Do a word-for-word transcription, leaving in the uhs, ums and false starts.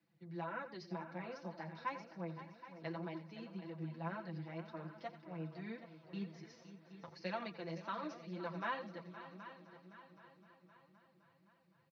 Les globules blancs de ce matin sont à treize virgule vingt. La normalité des globules blancs devrait être entre quatre virgule deux et dix. Donc, selon mes connaissances, il est normal de